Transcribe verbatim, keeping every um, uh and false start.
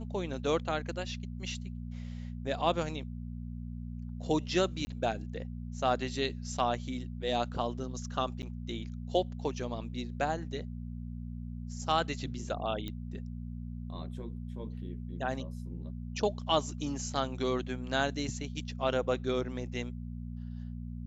koyuna dört arkadaş gitmiştik. Ve abi hani koca bir belde, sadece sahil veya kaldığımız kamping değil, kopkocaman bir belde sadece bize aitti. Aa, çok çok keyifliymiş Yani aslında. çok az insan gördüm, neredeyse hiç araba görmedim.